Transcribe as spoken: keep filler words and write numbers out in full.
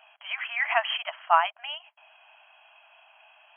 Did you hear how she defied me?